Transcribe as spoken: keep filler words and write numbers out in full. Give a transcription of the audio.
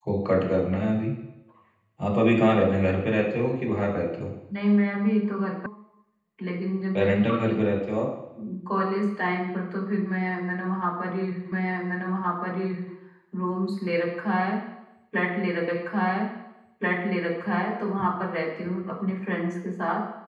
को कट करना है अभी। आप अभी कहाँ रहते हैं, घर पे रहते हो कि बाहर रहते हो? नहीं, मैं अभी तो घर पर, लेकिन जब पेरेंटल घर पे रहते हो आप? कॉलेज टाइम पर तो फिर मैं मैंने वहां पर ही मैं मैंने वहां पर ही रूम्स ले रखा है, फ्लैट ले रखा है फ्लैट ले रखा है तो वहां पर रहती हूँ अपने फ्रेंड्स के साथ।